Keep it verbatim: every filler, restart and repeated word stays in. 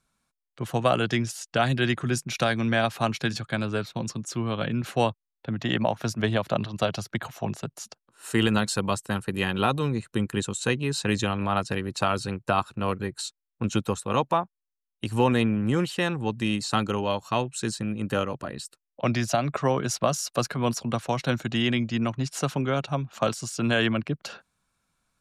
Bevor wir allerdings da hinter die Kulissen steigen und mehr erfahren, stell dich auch gerne selbst mal unseren ZuhörerInnen vor, damit die eben auch wissen, wer hier auf der anderen Seite des Mikrofons sitzt. Vielen Dank, Sebastian, für die Einladung. Ich bin Christos Segis, Regional Manager in Charging, Dach, Nordics und Südosteuropa. Ich wohne in München, wo die Sungrow auch Hauptsitz in, in Europa ist. Und die Sungrow ist was? Was können wir uns darunter vorstellen für diejenigen, die noch nichts davon gehört haben, falls es denn ja jemand gibt?